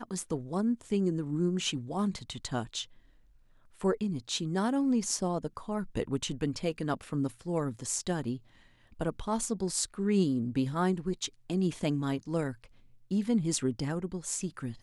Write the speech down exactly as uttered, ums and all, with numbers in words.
That was the one thing in the room she wanted to touch, for in it she not only saw the carpet which had been taken up from the floor of the study, but a possible screen behind which anything might lurk, even his redoubtable secret.